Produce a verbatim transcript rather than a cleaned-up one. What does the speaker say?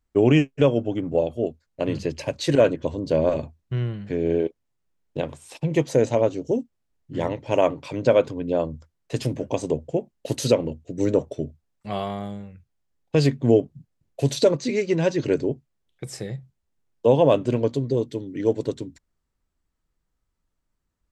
요리라고 보긴 뭐하고 나는 음, 이제 자취를 하니까 혼자 음, 그 그냥 삼겹살 사가지고 음. 양파랑 감자 같은 거 그냥 대충 볶아서 넣고 고추장 넣고 물 넣고 아, 사실 그뭐 고추장 찌개긴 하지 그래도 그치. 너가 만드는 건 좀 더 좀 이거보다 좀